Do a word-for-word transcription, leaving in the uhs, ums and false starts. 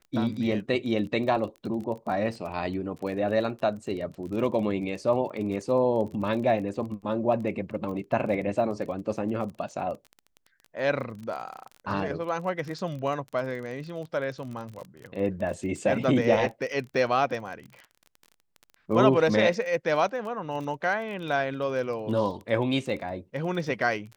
Y, y, él te, y él tenga los trucos para eso, ajá, y uno puede adelantarse y a futuro, como en esos, en esos mangas, en esos manguas de que el protagonista regresa no sé cuántos años al pasado. Herda. Ah, esos manguas que sí son buenos, parece que a mí sí me gustaría esos manguas, viejo. Herda, sí, Herda, te, este, el debate, marica. Uf, bueno, pero ese, me... ese este debate, bueno, no, no cae en, la, en lo de los... No, es un isekai. Es un isekai.